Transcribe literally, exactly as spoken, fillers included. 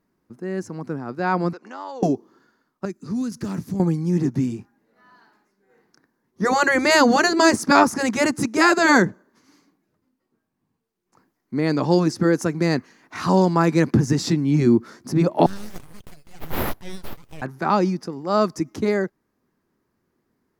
this, I want them to have that, I want them, no. Like, who is God forming you to be? You're wondering, man, when is my spouse going to get it together? Man, the Holy Spirit's like, man, how am I going to position you to be all add value, to love, to care?